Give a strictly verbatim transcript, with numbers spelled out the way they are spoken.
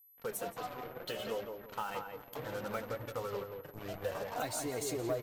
puts a digital pie, and then the microcontroller will read that. I see, I see a light.